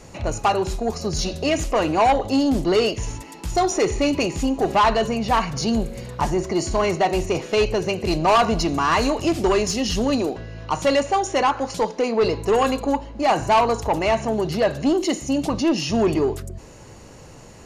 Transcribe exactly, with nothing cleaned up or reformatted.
Para os cursos de espanhol e inglês. São sessenta e cinco vagas em Jardim. As inscrições devem ser feitas entre nove de maio e dois de junho. A seleção será por sorteio eletrônico e as aulas começam no dia vinte e cinco de julho.